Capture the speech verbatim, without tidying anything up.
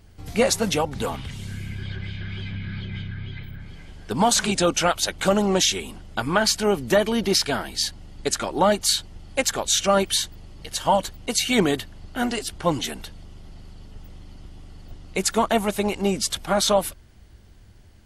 gets the job done. The mosquito trap's a cunning machine, a master of deadly disguise. It's got lights, it's got stripes, it's hot, it's humid, and it's pungent. It's got everything it needs to pass off